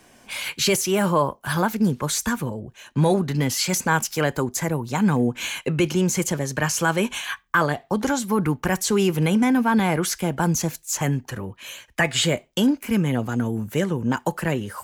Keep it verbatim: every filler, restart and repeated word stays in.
Že s jeho hlavní postavou, mou dnes šestnáctiletou dcerou Janou, bydlím sice ve Zbraslavi, ale od rozvodu pracuji v nejmenované ruské bance v centru, takže inkriminovanou vilu na okraji